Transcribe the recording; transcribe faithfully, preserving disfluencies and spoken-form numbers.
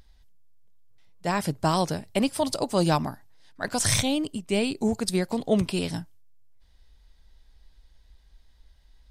David baalde en ik vond het ook wel jammer, maar ik had geen idee hoe ik het weer kon omkeren.